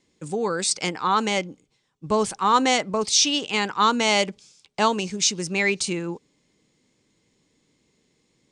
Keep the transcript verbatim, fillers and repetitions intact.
divorced, and Ahmed, both Ahmed, both she and Ahmed Elmi, who she was married to,